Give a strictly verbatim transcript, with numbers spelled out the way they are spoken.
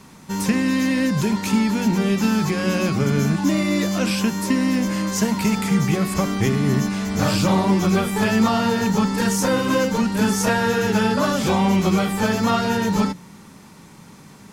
D'un qui venait de guerre, les acheter cinq écus bien frappés. La jambe me fait mal, Boutessel, Boutessel, la jambe me fait mal, Boutessel.